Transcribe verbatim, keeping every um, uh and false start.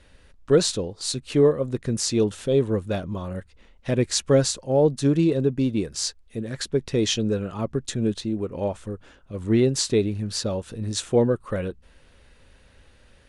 Bristol, secure of the concealed favor of that monarch, had expressed all duty and obedience, in expectation that an opportunity would offer of reinstating himself in his former credit.